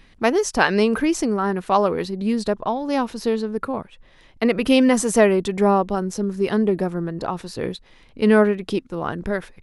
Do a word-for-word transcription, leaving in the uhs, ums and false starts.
By this time, the increasing line of followers had used up all the officers of the court, and it became necessary to draw upon some of the under-government officers in order to keep the line perfect.